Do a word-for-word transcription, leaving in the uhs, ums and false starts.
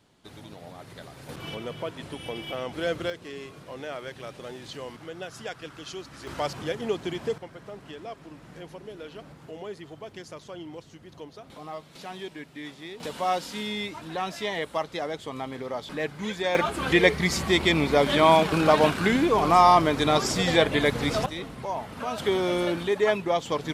On n'est pas du tout content. Vrai, vrai qu'on est avec la transition. Maintenant, s'il y a quelque chose qui se passe, il y a une autorité compétente qui est là pour informer les gens. Au moins, il ne faut pas que ça soit une mort subite comme ça. On a changé de D G. Je ne sais pas si l'ancien est parti avec son amélioration. Les douze heures d'électricité que nous avions, nous ne l'avons plus. On a maintenant six heures d'électricité. Bon, je pense que l'E D M doit sortir.